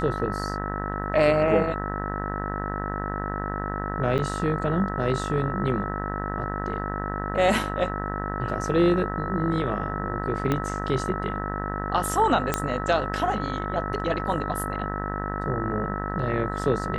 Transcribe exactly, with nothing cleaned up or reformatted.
そうそうです。えー、来週かな来週にもあって。えー、なんかそれには僕振り付けしてて。あ、そうなんですね。じゃあかなりやってやり込んでますね。そう、もう大学そうですね。